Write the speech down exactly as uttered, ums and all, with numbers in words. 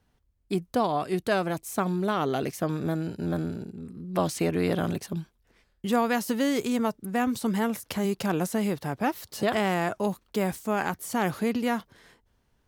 idag, utöver att samla alla liksom, men, men vad ser du i den liksom? Ja, alltså vi, i och med att vem som helst kan ju kalla sig hudterapeut. Ja. Eh, och för att särskilja